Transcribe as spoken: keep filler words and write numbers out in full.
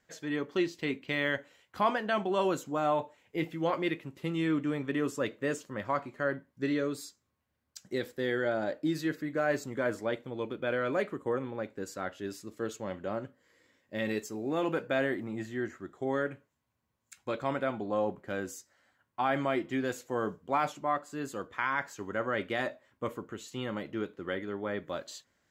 Next video, please take care. Comment down below as well if you want me to continue doing videos like this for my hockey card videos. If they're uh, easier for you guys and you guys like them a little bit better. I like recording them like this, actually. This is the first one I've done. And it's a little bit better and easier to record. But comment down below, because I might do this for blaster boxes or packs or whatever I get. But for Pristine, I might do it the regular way. But